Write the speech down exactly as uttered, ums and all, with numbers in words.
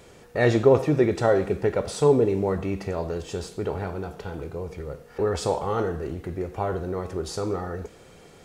As you go through the guitar, you can pick up so many more details that it's just, we don't have enough time to go through it. We were so honored that you could be a part of the Northwood Seminar.